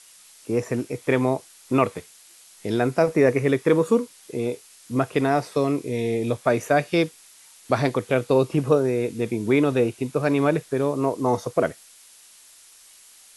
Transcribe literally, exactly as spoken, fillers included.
que es el extremo norte. En la Antártida, que es el extremo sur, eh, más que nada son eh, los paisajes. Vas a encontrar todo tipo de, de pingüinos, de distintos animales, pero no, no osos polares.